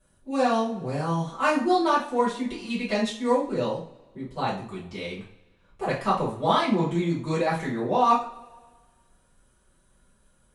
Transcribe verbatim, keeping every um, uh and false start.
"Well, well, I will not force you to eat against your will," replied the good dame, "but a cup of wine will do you good after your walk."